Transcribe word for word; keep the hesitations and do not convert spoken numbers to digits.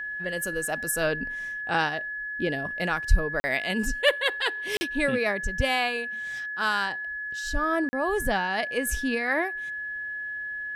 minutes of this episode, uh, you know, in October. And here we are today. Uh, Sean Rosa is here.